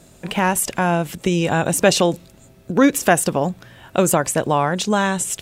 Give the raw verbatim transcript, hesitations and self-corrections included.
Cast of the uh, a special Roots Festival, Ozarks at Large, last